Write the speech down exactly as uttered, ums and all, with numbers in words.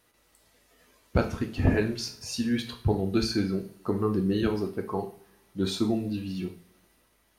Patrick Helms s'illustre pendant deux saisons comme l'un des meilleurs attaquants de seconde division.